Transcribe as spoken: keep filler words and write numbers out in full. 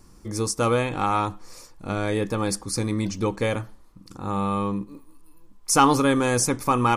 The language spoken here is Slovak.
k zostave a je tam aj skúsený Mitch Docker. Samozrejme Sepp van